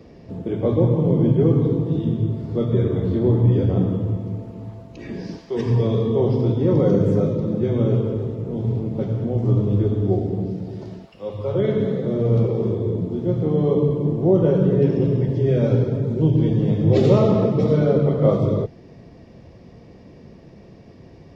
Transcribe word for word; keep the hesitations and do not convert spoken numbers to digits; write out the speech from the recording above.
К преподобному ведет, и, во-первых, его вера. То, что, то, что делается, делает, ну, таким образом идет к Богу. Во-вторых, ведет его воля и вот такие внутренние глаза, которые показывают.